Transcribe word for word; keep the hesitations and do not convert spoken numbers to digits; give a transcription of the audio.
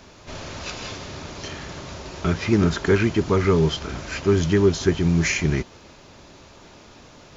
Афина, скажите, пожалуйста, что сделать с этим мужчиной?